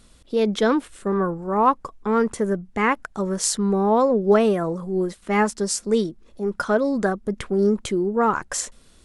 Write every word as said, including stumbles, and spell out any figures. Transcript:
He had jumped from a rock onto the back of a small whale who was fast asleep and cuddled up between two rocks.